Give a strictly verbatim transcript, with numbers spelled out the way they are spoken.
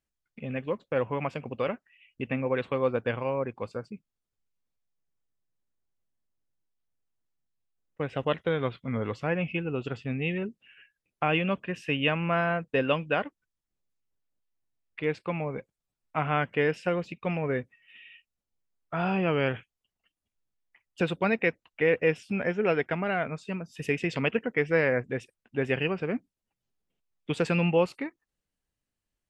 en Xbox, pero juego más en computadora y tengo varios juegos de terror y cosas así. Pues aparte de los, bueno, de los Silent Hill, de los Resident Evil, hay uno que se llama The Long Dark, que es como de, ajá, que es algo así como de, ay, a ver, se supone que, que es, una- es de la de cámara, no se llama, si se dice isométrica, que es de, des- desde arriba se ve. Tú estás en un bosque